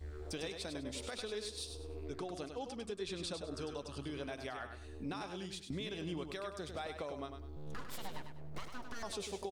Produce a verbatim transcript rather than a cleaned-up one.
Terecht zijn er nu specialists. De Gold en Ultimate Editions hebben onthuld dat er gedurende het jaar na release meerdere nieuwe characters bijkomen. Passes voor